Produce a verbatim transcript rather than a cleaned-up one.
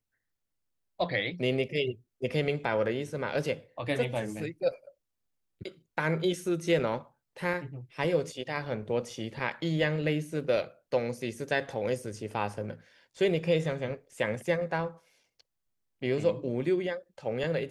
OK 你你可以你可以明白我的意思吗？而且 OK，这明白明白。只是一个一单一事件哦，它嗯哼，还有其他很多其他一样类似的东西是在同一时期发生的，所以你可以想想想象到，比如说嗯五六样同样的一